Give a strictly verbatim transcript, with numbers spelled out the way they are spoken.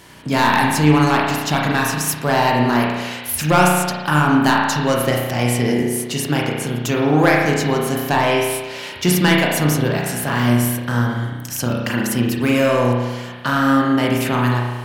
Yeah, and so you want to like just chuck a massive spread and like thrust um, that towards their faces. Just make it sort of directly towards the face. Just make up some sort of exercise um, so it kind of seems real. Um, maybe throw in like